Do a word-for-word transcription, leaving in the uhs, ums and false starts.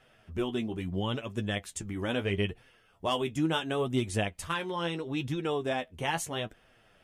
The building will be one of the next to be renovated. While we do not know the exact timeline, we do know that Gaslamp